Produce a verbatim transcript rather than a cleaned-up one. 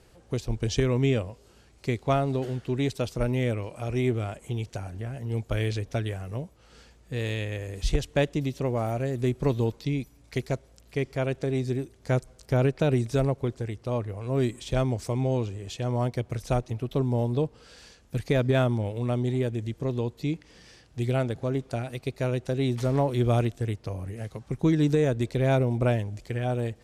Questo è un pensiero mio, che quando un turista straniero arriva in Italia, in un paese italiano, eh, si aspetti di trovare dei prodotti che, che caratterizz ca caratterizzano quel territorio. Noi siamo famosi e siamo anche apprezzati in tutto il mondo perché abbiamo una miriade di prodotti di grande qualità e che caratterizzano i vari territori. Ecco, per cui l'idea di creare un brand, di creare